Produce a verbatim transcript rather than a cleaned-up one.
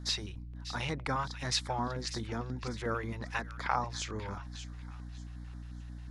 See, I had got as far as the young Bavarian at Karlsruhe.